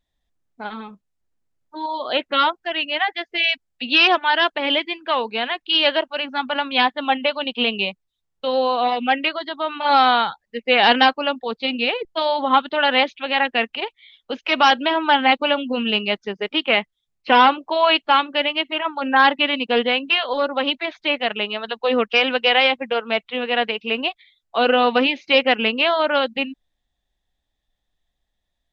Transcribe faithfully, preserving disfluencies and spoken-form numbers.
हाँ हाँ। तो एक काम करेंगे ना, जैसे ये हमारा पहले दिन का हो गया ना, कि अगर फॉर एग्जांपल हम यहाँ से मंडे को निकलेंगे, तो मंडे को जब हम अ, जैसे एर्नाकुलम पहुंचेंगे, तो वहां पे थोड़ा रेस्ट वगैरह करके उसके बाद में हम एर्नाकुलम घूम लेंगे अच्छे से, ठीक है। शाम को एक काम करेंगे, फिर हम मुन्नार के लिए निकल जाएंगे और वहीं पे स्टे कर लेंगे, मतलब कोई होटल वगैरह या फिर डॉर्मेट्री वगैरह देख लेंगे और अ, वहीं स्टे कर लेंगे और दिन।